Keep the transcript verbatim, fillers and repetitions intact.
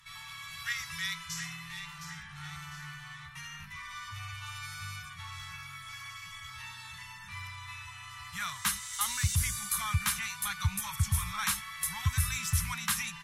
Yo, I make people congregate like a morph to a light. Roll at least twenty deep.